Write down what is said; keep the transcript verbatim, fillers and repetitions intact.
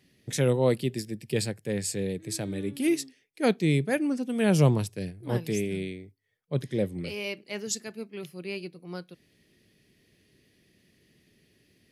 ξέρω εγώ, εκεί τις δυτικές ακτές ε, της Αμερικής και ό,τι παίρνουμε θα το μοιραζόμαστε. Ό,τι, ό,τι κλέβουμε. Ε, έδωσε κάποια πληροφορία για το κομμάτι του.